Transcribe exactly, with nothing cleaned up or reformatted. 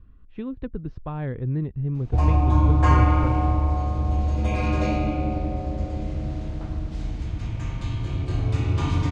She looked up at the spire and then at him with a faintly